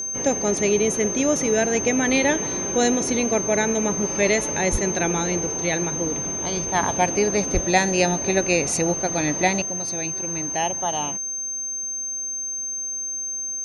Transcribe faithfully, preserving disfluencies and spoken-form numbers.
Esto es conseguir incentivos y ver de qué manera podemos ir incorporando más mujeres a ese entramado industrial más duro. Ahí está. A partir de este plan, digamos, ¿qué es lo que se busca con el plan y cómo se va a instrumentar para